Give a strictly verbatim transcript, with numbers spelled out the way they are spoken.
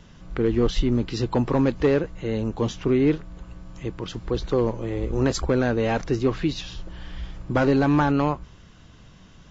pero yo sí me quise comprometer en construir, eh, por supuesto, eh, una escuela de artes y oficios. Va de la mano